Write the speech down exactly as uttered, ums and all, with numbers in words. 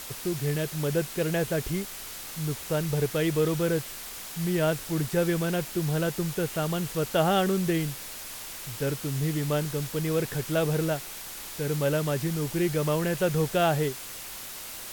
वास्तू घेण्यात मदत करण्यासाठी नुकसान भरपाईबरोबरच मी आज पुढच्या विमानात तुम्हाला तुमचं सामान स्वतः आणून देईन. जर तुम्ही विमान कंपनीवर खटला भरला तर मला माझी नोकरी गमावण्याचा धोका आहे.